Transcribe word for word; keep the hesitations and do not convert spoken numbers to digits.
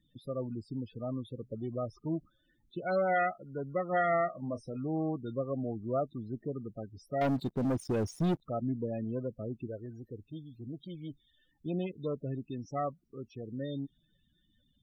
سره ولسي مشرانو سره په دې بحث کوو چې د دغه مسلو د دغه موضوعاتو ذکر د پاکستان چې کومه سیاسي قامي بیانیه ده په هغې کې د هغې ذکر کېږي که نه کېږي. یعنې د تحریک انصاف چیرمین